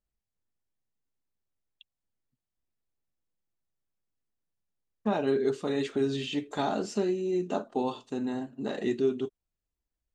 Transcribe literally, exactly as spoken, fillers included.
Cara, eu falei as coisas de casa e da porta, né? Da- E do, do